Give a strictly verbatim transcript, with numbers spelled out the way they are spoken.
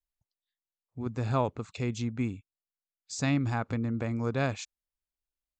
with the help of K G B. Same happened in Bangladesh.